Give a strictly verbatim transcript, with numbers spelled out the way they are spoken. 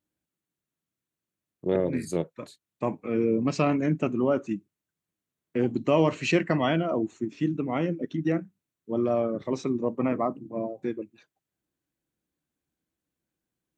اه فاهمني؟ ط- بالظبط. طب آه، مثلا انت دلوقتي آه، بتدور في شركه معينه او في فيلد معين اكيد يعني، ولا خلاص اللي ربنا يبعته هتقبل؟